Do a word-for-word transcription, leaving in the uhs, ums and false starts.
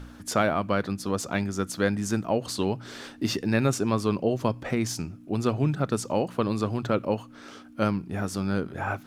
Polizeiarbeit und sowas eingesetzt werden, die sind auch so. Ich nenne das immer so ein Overpacen. Unser Hund hat das auch, weil unser Hund halt auch ähm, ja, so eine, ja,